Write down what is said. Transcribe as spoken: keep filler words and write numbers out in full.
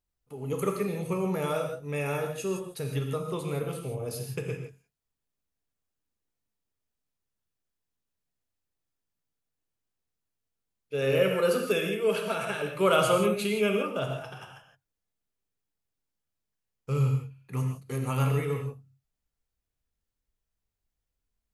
Pues yo creo que ningún juego me ha, me ha hecho sentir tantos nervios como ese. Eh, por eso te digo, el corazón en chinga, ¿no? Ah, no, eh, no haga ruido.